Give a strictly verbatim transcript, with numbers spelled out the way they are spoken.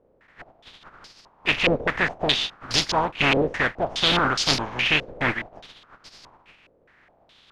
Étienne protestait, déclarant qu'il ne laissait à personne le soin de juger sa conduite.